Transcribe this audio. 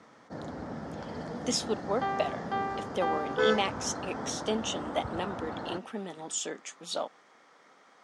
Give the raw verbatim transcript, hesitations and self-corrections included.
This would work better if there were an Emacs extension that numbered incremental search results.